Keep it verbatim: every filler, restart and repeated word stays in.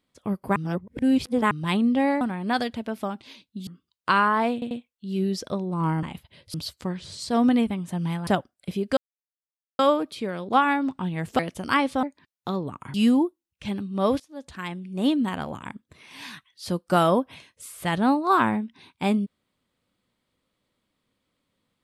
or grab a reminder or another type of phone. I use Alarm Life for so many things in my life. So if you go, go to your alarm on your phone, it's an iPhone alarm. You can most of the time name that alarm. So go set an alarm and